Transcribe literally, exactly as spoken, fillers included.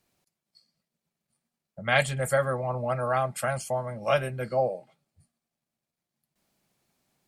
Imagine if everyone went around transforming lead into gold.